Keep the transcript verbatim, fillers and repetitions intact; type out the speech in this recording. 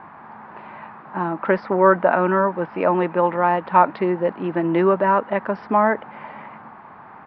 Uh, Chris Ward, the owner, was the only builder I had talked to that even knew about EchoSmart.